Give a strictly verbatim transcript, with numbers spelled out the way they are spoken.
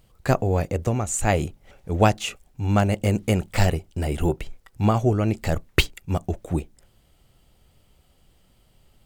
ka oa e dho Masai wach mane en en kare Nairobi, ma hulo ni kar pi ma okwe.